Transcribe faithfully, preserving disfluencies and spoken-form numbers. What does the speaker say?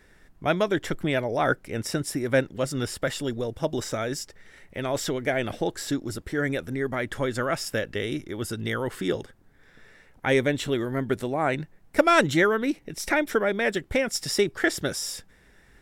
My mother took me on a lark, and since the event wasn't especially well publicized, and also a guy in a Hulk suit was appearing at the nearby Toys R Us that day, it was a narrow field. I eventually remembered the line, "Come on, Jeremy, it's time for my magic pants to save Christmas."